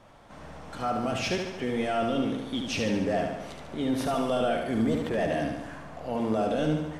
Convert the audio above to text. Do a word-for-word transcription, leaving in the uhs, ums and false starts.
Karmaşık dünyanın içinde insanlara ümit veren, onların